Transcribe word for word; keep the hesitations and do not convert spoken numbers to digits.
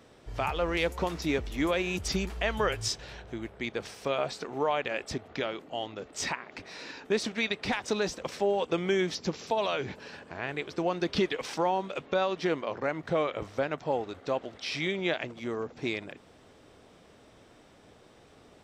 Valeria Conti of U A E Team Emirates, who would be the first rider to go on the tack. This would be the catalyst for the moves to follow, and it was the wonder kid from Belgium, Remco Evenepoel, the double junior and European